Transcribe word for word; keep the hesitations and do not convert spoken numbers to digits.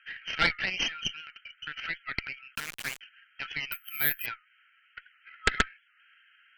Citations were also frequently included in the media.